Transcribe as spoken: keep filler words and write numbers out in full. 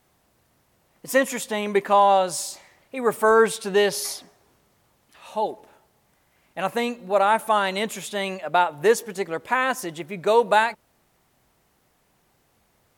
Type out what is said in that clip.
It's interesting because he refers to this hope. And I think what I find interesting about this particular passage, if you go back